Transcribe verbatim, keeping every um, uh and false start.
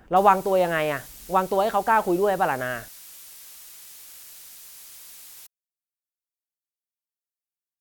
เราวางตัวยังไงอะวางตัวให้เขากล้าคุยด้วยป่ะล่ะนา